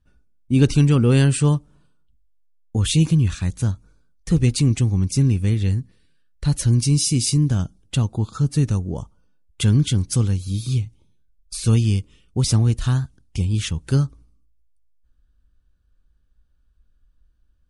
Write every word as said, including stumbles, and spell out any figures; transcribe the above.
一个听众留言说，我是一个女孩子，特别敬重我们经理为人，他曾经细心地照顾喝醉的我，整整做了一夜，所以我想为他点一首歌。